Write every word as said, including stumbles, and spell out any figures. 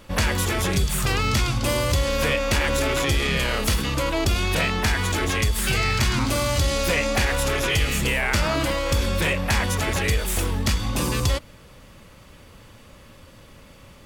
Exclusief. The exclusive. The exclusive. The exclusive. Yeah. The exclusive.